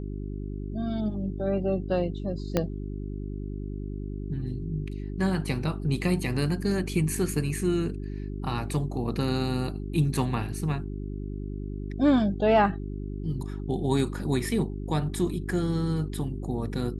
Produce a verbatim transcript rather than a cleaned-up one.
嗯，对对对，确实。嗯，那讲到你刚才讲的那个天赐声音是啊、中国的音综嘛，是吗？嗯，对呀、嗯，我我有看，我也是有关注一个中国的